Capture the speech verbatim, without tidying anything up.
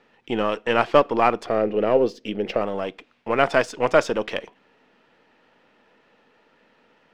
You know, and I felt a lot of times when I was even trying to like, when I, once I said, okay,